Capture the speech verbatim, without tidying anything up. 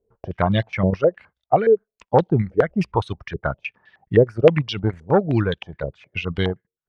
czytania książek, ale o tym, w jaki sposób czytać, jak zrobić, żeby w ogóle czytać, żeby